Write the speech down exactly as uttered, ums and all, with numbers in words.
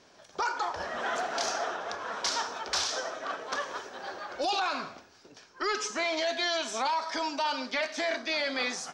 Ulan üç bin yedi yüz rakımdan getirdiğimiz